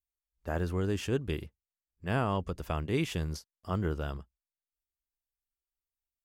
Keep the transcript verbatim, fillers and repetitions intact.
That is where they should be. Now put the foundations under them.